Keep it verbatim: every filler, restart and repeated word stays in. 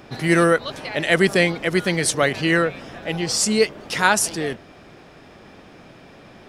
Computer and everything, everything is right here, and you see it casted